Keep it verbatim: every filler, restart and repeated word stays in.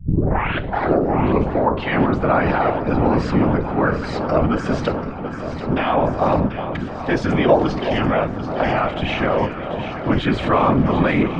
The four cameras that I have, as well as some of the quirks of the system. Now, um, this is the oldest camera I have to show, which is from the late